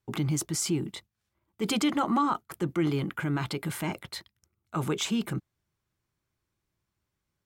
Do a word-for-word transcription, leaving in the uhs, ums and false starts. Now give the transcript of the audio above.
in his pursuit that he did not mark the brilliant chromatic effect, of which he